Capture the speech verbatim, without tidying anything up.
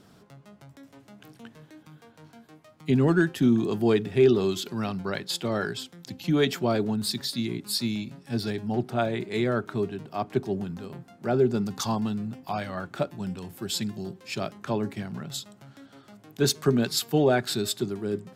In order to avoid halos around bright stars, the Q H Y one sixty-eight C has a multi-A R-coded optical window rather than the common I R cut window for single-shot color cameras. This permits full access to the red